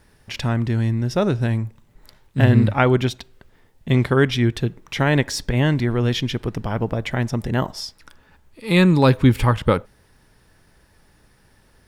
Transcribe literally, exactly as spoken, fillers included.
time doing this other thing. Mm-hmm. And I would just encourage you to try and expand your relationship with the Bible by trying something else. And like we've talked about,